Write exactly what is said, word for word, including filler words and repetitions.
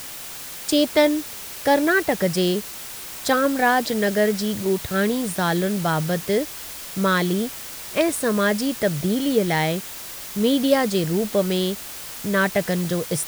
चेतन कर्नाटक जे चामराजनगर जी ॻोठाणी ज़ालुनि बाबति माली ऐं समाजी तब्दीलीअ लाइ मीडिया जे रूप में नाटकनि जो इस्तेमालु